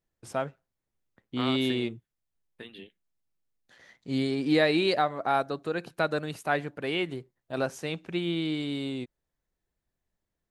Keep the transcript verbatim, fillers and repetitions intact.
sabe? Ah, E, sim, entendi. e, e aí a, a doutora que tá dando estágio pra ele, ela sempre